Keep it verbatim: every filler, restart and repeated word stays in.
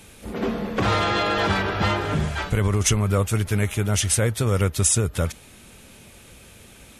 Preporučujemo da otvorite neki od naših sajtova r t s tačka